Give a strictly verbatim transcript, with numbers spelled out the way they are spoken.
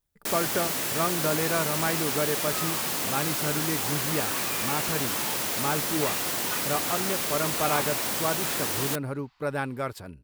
एकपल्ट रङ दलेर रमाइलो गरेपछि मानिसहरूले गुजिया, माथरी, माल्पुवा र अन्य परम्परागत स्वादिष्ट भोजनहरू प्रदान गर्छन्।